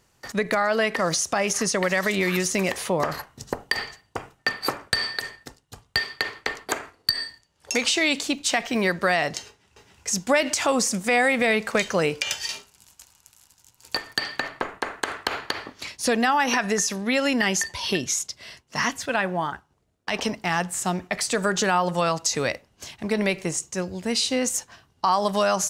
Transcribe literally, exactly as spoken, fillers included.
the garlic or spices or whatever you're using it for. Make sure you keep checking your bread, because bread toasts very, very quickly. So now I have this really nice paste. That's what I want. I can add some extra virgin olive oil to it. I'm gonna make this delicious olive oil